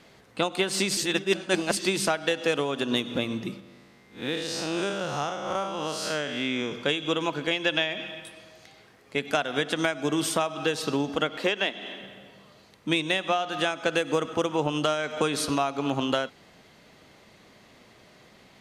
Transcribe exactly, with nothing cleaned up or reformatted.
क्योंकि असी सिर की तंगस्टी साडे ते रोज़ नहीं पैंदी। कई गुरमुख कहते ने कि घर विच मैं गुरु साहब दे स्वरूप रखे ने, महीने बाद जां कदे गुरपुरब हुंदा है, कोई समागम हुंदा है,